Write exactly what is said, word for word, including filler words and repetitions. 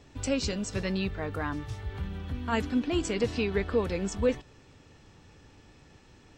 for the new program. I've completed a few recordings with